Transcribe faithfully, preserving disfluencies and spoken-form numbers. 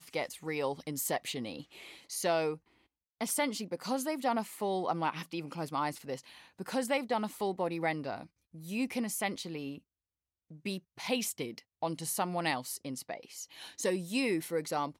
gets real Inception-y. So essentially, because they've done a full, I'm like, I have to even close my eyes for this, because they've done a full body render, you can essentially be pasted onto someone else in space. So you, for example,